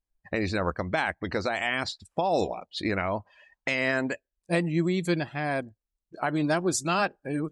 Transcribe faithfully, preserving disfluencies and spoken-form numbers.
And he's never come back because I asked follow-ups, you know, and... And you even had, I mean, that was not,